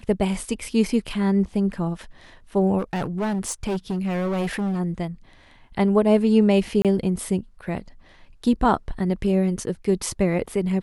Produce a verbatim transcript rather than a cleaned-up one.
the best excuse you can think of for at once taking her away from London, and whatever you may feel in secret, keep up an appearance of good spirits in her